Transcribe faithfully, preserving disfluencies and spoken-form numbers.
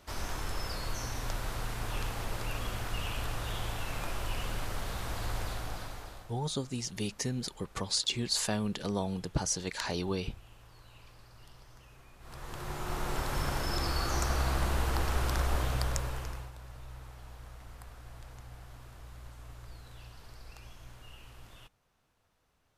Most of these victims were prostitutes found along the Pacific Highway.